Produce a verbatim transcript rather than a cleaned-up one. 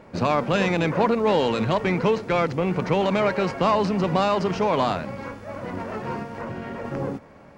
are playing an important role in helping Coast Guardsmen patrol America's thousands of miles of shoreline.